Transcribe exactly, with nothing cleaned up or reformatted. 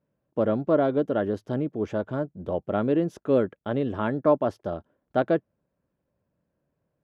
परंपरागत राजस्थानी पोशाखांत धोंपरामेरेन स्कर्ट आनी ल्हान टॉप आसता, ताका